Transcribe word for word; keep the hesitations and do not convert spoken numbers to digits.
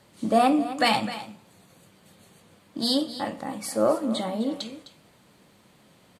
then pen. E आता है, so write